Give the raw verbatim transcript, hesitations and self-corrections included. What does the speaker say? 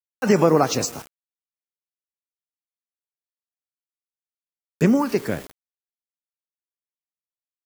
adevărul acesta. Pe multe căi.